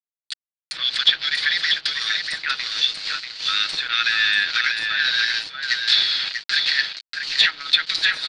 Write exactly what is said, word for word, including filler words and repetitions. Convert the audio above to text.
Sto facendo riferimento, riferimento al nazionale ragazzi, perché, perché c'è un certo senso